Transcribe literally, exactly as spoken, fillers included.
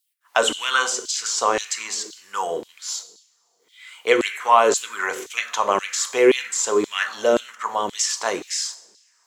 as well as society's norms. It requires that we reflect on our experience so we might learn from our mistakes